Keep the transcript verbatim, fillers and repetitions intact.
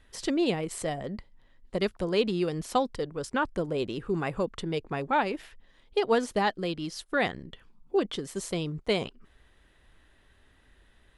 To me I said, that if the lady you insulted was not the lady whom I hoped to make my wife, it was that lady's friend, which is the same thing.